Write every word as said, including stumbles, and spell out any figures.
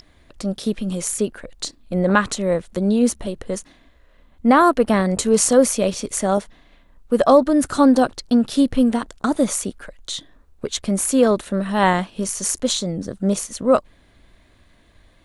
and keeping his secret in the matter of the newspapers, now began to associate itself with Alban's conduct in keeping that other secret, which concealed from her his suspicions of Missus Rooke.